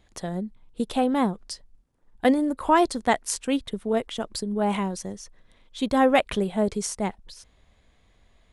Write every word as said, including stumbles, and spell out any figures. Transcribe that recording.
turn, he came out, and in the quiet of that street of workshops and warehouses, she directly heard his steps.